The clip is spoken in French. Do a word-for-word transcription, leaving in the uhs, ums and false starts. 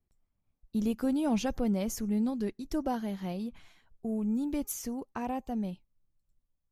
Il est connu en japonais sous le nom de Hitobare-rei ou Nimbetsu Aratame.